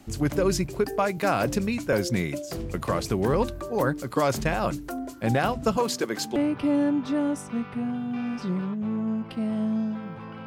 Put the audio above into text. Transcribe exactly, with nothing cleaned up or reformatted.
with those equipped by God to meet those needs across the world or across town. And now, the host of Explore. Take him just because you can.